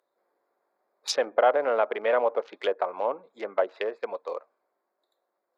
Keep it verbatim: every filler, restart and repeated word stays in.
S'empraren en la primera motocicleta al món i en vaixells de motor.